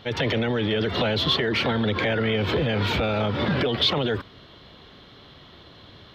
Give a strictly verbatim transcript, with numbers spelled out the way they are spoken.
I think a number of the other classes here at Schlarman Academy have, have uh, built some of their